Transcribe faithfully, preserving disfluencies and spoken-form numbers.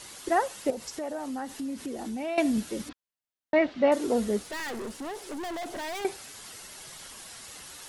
se observa más nítidamente. Puedes ver los detalles, ¿no? Es la letra E.